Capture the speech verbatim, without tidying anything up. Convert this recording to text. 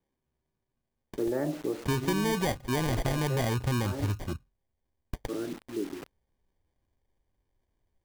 Musim Meja yana samar da alkan lantarki.